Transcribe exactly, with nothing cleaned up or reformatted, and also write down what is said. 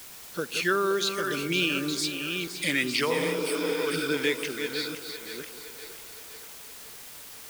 procurers of the means and enjoyment of the victories.